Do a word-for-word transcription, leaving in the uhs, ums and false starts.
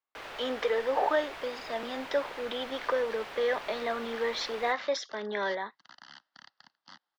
Introdujo el pensamiento jurídico europeo en la Universidad Española.